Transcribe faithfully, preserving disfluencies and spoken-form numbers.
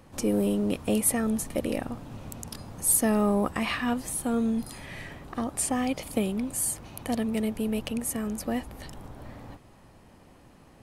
doing a sounds video. So I have some outside things that I'm going to be making sounds with.